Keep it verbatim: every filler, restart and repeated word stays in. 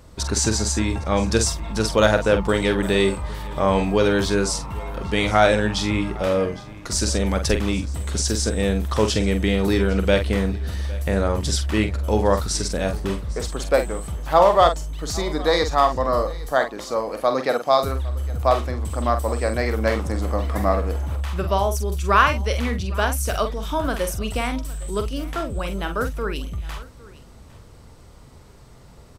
Consistency, um, just just what I have to bring every day, um, whether it's just being high energy, uh, consistent in my technique, consistent in coaching and being a leader in the back end, and um, just being overall consistent athlete. It's perspective. However I perceive the day is how I'm going to practice. So if I look at it positive, positive things will come out. If I look at negative, negative things will come out of it. The Vols will drive the Energy Bus to Oklahoma this weekend, looking for win number three.